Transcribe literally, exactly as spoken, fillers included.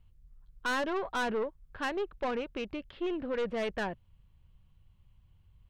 আরও আরও খানিক পরে পেটে খিল ধরে যায় তার।